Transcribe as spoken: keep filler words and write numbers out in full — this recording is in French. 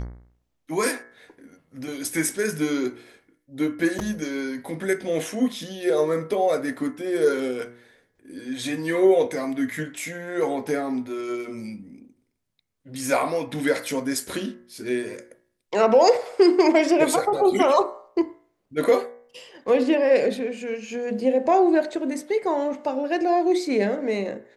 Ouais, de cette espèce de, de pays de, complètement fou qui en même temps a des côtés euh, géniaux en termes de culture, en termes de, bizarrement, d'ouverture d'esprit. C'est Ah bon? Moi, je dirais pour pas certains trop ça, trucs. hein. De quoi? Moi, je dirais, je, je, je dirais pas ouverture d'esprit quand je parlerai de la Russie, hein, mais...